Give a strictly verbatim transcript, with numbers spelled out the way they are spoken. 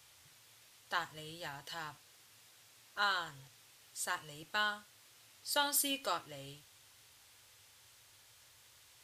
達里也塔、安、薩里巴、桑斯葛里。